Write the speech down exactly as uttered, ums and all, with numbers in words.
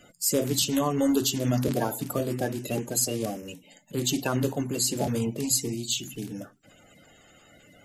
Si avvicinò al mondo cinematografico all'età di trentasei anni, recitando complessivamente in sedici film.